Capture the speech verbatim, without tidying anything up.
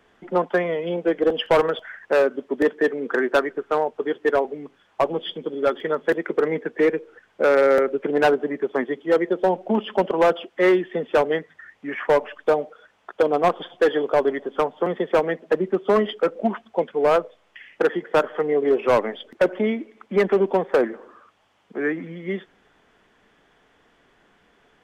e que não têm ainda grandes formas uh, de poder ter um crédito à habitação ou poder ter algum, alguma sustentabilidade financeira que permita ter uh, determinadas habitações. E aqui a habitação, custos controlados é essencialmente, e os focos que estão, que estão na nossa estratégia local de habitação, são essencialmente habitações a custo controlado para fixar famílias jovens. Aqui e em todo o concelho. E isto